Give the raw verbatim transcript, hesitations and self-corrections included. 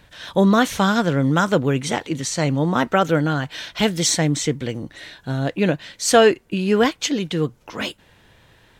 Or my father and mother were exactly the same, or my brother and I have the same sibling, uh, you know. So you actually do a great